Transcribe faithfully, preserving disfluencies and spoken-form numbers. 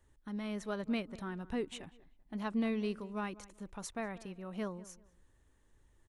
I may as well admit that I am a poacher, and have no legal right to the prosperity of your hills.